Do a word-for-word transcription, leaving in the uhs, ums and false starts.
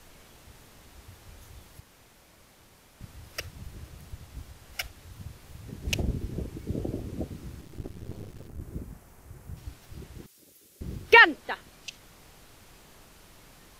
Canta!